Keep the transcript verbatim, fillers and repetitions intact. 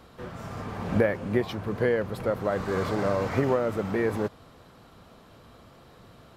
that gets you prepared for stuff like this. You know, he runs a business.